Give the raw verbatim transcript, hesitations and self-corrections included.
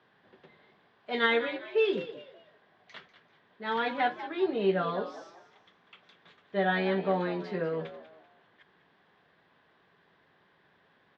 And I repeat. Now I have three needles that I am going to